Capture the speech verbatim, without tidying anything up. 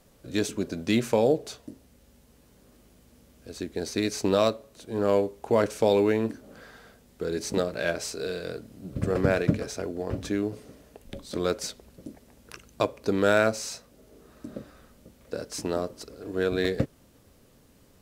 just with the default. As you can see, it's not, you know, quite following, but it's not as uh, dramatic as I want to. So let's up the mass. That's not really